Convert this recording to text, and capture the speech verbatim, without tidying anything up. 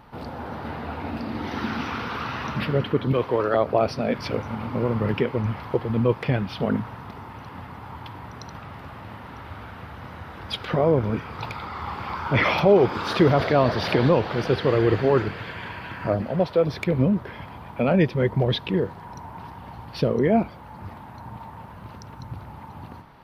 I forgot to put the milk order out last night, so I don't know what I'm going to get when I open the milk can this morning. It's probably, I hope it's two half gallons of skim milk, because that's what I would have ordered. I'm almost out of skim milk, and I need to make more skyr. So yeah.